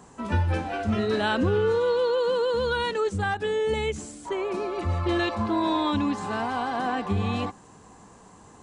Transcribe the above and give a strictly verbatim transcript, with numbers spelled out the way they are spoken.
L'amour nous a blessés, le temps nous a guéris.